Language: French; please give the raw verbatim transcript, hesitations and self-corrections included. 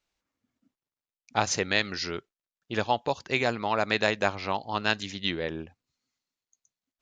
À ces mêmes Jeux, il remporte également la médaille d'argent en individuel.